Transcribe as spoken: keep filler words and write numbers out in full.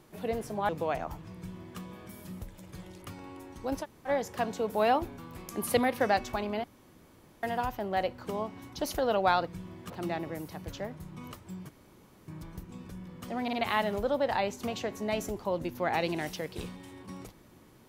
Put in some water to boil. Once our water has come to a boil and simmered for about twenty minutes, turn it off and let it cool just for a little while to come down to room temperature. Then we're going to add in a little bit of ice to make sure it's nice and cold before adding in our turkey.